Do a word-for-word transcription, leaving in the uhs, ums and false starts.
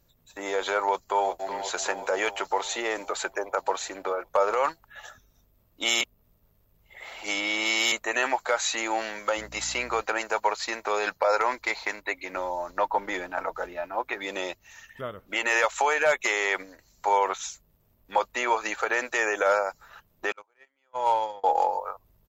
Sí, ayer votó un sesenta y ocho por ciento, setenta por ciento del padrón, y, y tenemos casi un veinticinco a treinta por ciento del padrón que es gente que no, no convive en la localidad, ¿no? Que viene, claro. viene de afuera, que por motivos diferentes de la de los gremios